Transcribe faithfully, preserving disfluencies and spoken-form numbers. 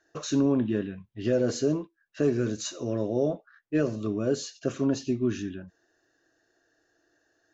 Aqsen wungalen, gar-asen tagret urɣu, iḍ d wass, tafunast igujilen.